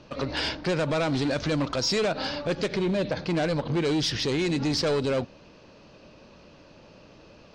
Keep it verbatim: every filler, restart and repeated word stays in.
ثلاثة برامج الأفلام القصيرة، التكريمات حكينا عليهم قبيله، يوسف شاهين، إدريس ودراو.